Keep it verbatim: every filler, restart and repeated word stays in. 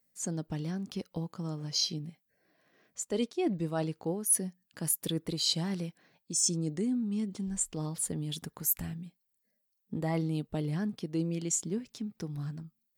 на полянке около лощины. Старики отбивали косы, костры трещали, и синий дым медленно стлался между кустами. Дальние полянки дымились легким туманом.